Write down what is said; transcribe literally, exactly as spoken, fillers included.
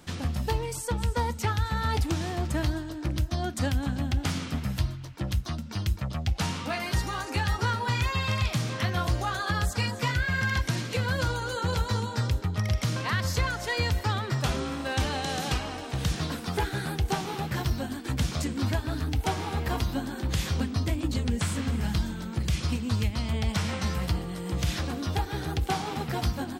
But very soon the tide will turn, will turn. When it won't go away, and no one else can cover you. I'll shelter you from thunder. Run for cover, to run for cover when danger is around. Yeah. Run for cover.